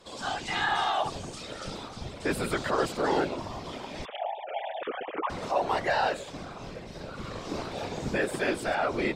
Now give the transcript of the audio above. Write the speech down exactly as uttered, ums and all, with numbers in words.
Oh no! This is a cursed run. Oh my gosh! This is how we